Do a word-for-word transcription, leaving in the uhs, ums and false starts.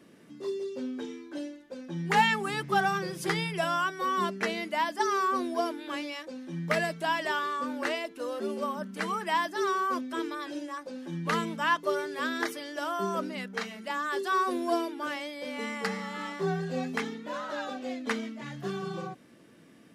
When we couldn't see Lama Pindazan woman, Colatalan, wait to go to Dazan, Kamana, Manga Coronas and Lome Pindazan woman.